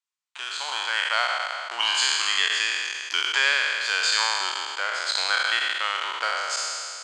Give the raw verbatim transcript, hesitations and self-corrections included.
Quels sont les impacts positifs ou négatifs de telle utilisation d'autotaxe, ce qu'on appelle un autotaxe?